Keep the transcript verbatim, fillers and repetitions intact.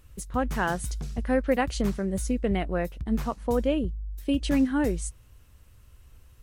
This podcast, a co-production from the Super Network and Pop four D, featuring hosts